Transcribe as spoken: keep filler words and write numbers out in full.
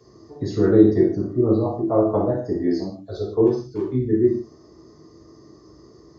is related to philosophical collectivism as opposed to individualism.